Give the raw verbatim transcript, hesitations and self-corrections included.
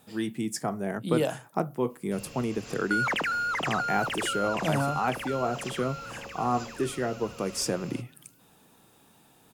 repeats come there. But yeah. I'd book, you know, twenty to thirty uh, at the show. Uh-huh. I, I feel at the show. Um, this year I booked like seventy.